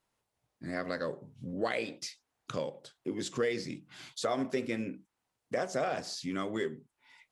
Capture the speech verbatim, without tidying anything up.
and have like a white cult. It was crazy. So I'm thinking, that's us, you know, we're,